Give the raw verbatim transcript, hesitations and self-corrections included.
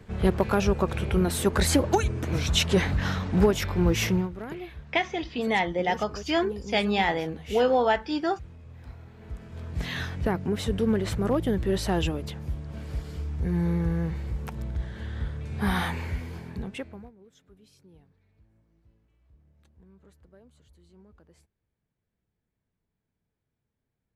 Я покажу, как тут у нас все красиво. Ой, божечки, бочку мы еще не убрали. Casi al final de la cocción se añaden huevo batido. Так, мы все думали смородину пересаживать. М-м- а- вообще, по-моему, лучше по весне. Мы просто боимся, что зимой, когда...